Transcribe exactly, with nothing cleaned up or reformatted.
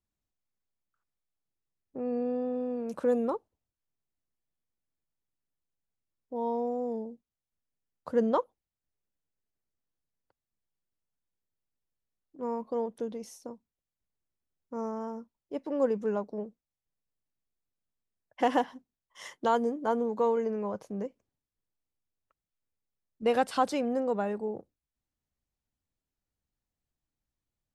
음, 그랬나? 어, 그랬나? 아, 그런 옷들도 있어. 아, 예쁜 걸 입으려고. 나는? 나는 뭐가 어울리는 것 같은데? 내가 자주 입는 거 말고,